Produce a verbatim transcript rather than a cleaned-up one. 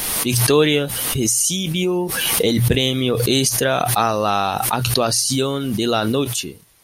Victoria recibió el premio extra a la actuación de la noche.